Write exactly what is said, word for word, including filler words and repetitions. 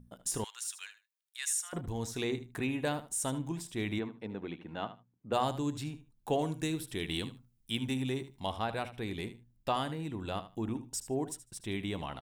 സ്രോതസ്സുകൾ S R Bhosle ക്രീഡാ Sankul stadium എന്ന് വിളിക്കുന്ന ദാദോജി കോണ്ട്ദേവ് സ്റ്റേഡിയം ഇന്ത്യയിലെ മഹാരാഷ്ട്രയിലെ താനെയിലുള്ള ഒരു സ്പോർട്സ് സ്റ്റേഡിയമാണ്.